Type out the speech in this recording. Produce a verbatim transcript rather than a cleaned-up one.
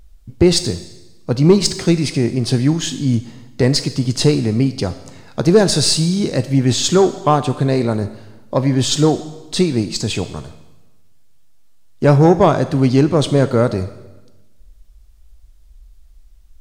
bedste og de mest kritiske interviews i danske digitale medier. Og det vil altså sige, at vi vil slå radiokanalerne, og vi vil slå tv-stationerne. Jeg håber, at du vil hjælpe os med at gøre det.